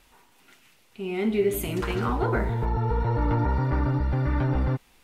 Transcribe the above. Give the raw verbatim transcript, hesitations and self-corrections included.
And do the same thing all over.